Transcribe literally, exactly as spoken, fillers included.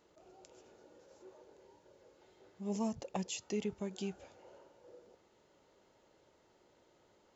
влад а четыре погиб